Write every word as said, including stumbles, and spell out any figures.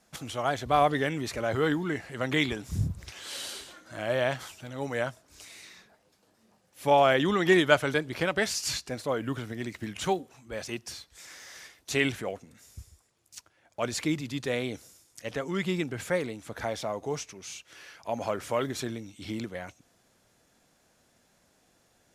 Så rejser bare op igen. Vi skal da høre juleevangeliet. Ja, ja, den er god med jer. For uh, juleevangeliet er i hvert fald den, vi kender bedst. Den står i Lukas evangeliet kapitel to, vers et til fjorten. Og det skete i de dage, at der udgik en befaling fra kejser Augustus om at holde folketælling i hele verden.